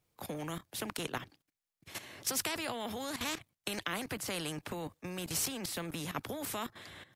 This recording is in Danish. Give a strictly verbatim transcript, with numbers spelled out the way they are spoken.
kroner, som gælder. Så skal vi overhovedet have en egenbetaling på medicin, som vi har brug for,